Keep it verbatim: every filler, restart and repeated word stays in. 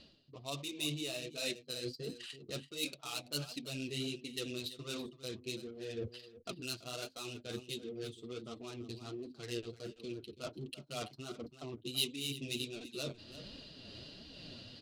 Hobby में ही आएगा एक तरह से या तो एक आदत सी बन गई है कि जब मैं सुबह उठ करके जो है अपना सारा काम करके जो है सुबह भगवान के सामने खड़े होकर के उनकी प्रा उनकी प्रार्थना करता हूँ। तो ये भी एक मेरी मतलब